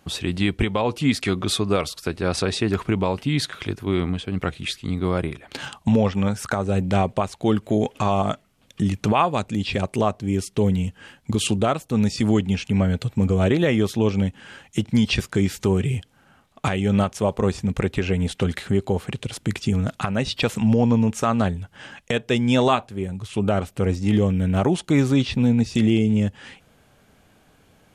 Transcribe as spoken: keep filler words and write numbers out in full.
Среди прибалтийских государств, кстати, о соседях прибалтийских, Литвы, мы сегодня практически не говорили. Можно сказать, да, поскольку а, Литва, в отличие от Латвии и Эстонии, государство на сегодняшний момент, вот мы говорили о ее сложной этнической истории, о ее нацвопросе на протяжении стольких веков ретроспективно, она сейчас мононациональна. Это не Латвия, государство, разделенное на русскоязычное население